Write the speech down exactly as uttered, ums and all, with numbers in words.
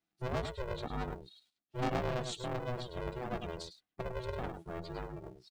Most of his audience not only responded to intelligence, but it was tough for its confidence.